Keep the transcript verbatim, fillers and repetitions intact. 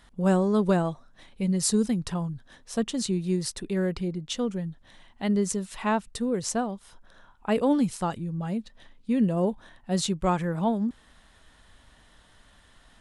"Well, well," in a soothing tone, such as you use to irritated children, and as if half to herself. "I only thought you might, you know, as you brought her home."